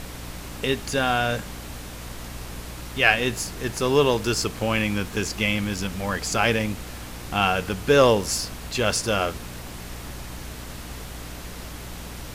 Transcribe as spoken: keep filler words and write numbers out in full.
it, uh, yeah, it's it's a little disappointing that this game isn't more exciting. Uh, the Bills just uh,